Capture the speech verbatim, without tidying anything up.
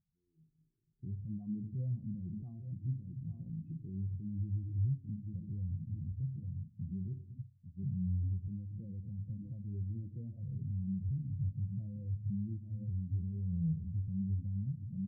Le standard moteur n'avait pas ensuite avec ça, j'ai commencé des choses, j'ai commencé avec un contrat de volontaire dans un métier, un contrat signé pour durer deux années, deux ans,